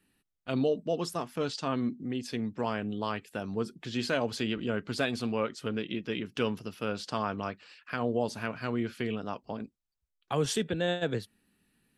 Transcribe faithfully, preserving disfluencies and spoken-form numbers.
And what what was that first time meeting Brian like then? Was because you say obviously you, you know presenting some work to him that you that you've done for the first time. Like how was how how were you feeling at that point? I was super nervous